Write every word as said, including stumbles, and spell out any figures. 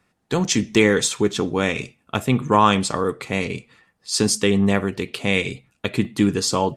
Don't you dare switch away. I think rhymes are okay. Since they never decay, I could do this all